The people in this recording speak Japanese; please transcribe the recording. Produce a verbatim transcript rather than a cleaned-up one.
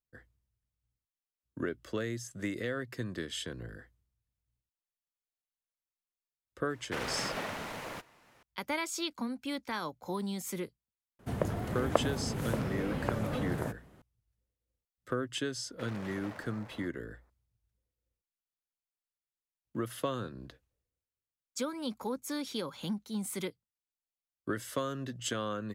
Replace the air conditioner. Purchase. 新しいコンピューターを購入する。Purchase a new computer. Purchase a new computer. Refund. ジョンに交通費を返金する。Refund John